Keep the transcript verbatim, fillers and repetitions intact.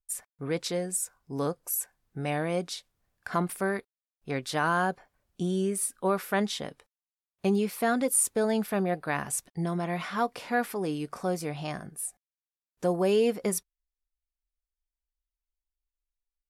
riches, looks, marriage, comfort, your job, ease, or friendship, and you found it spilling from your grasp no matter how carefully you close your hands. The wave is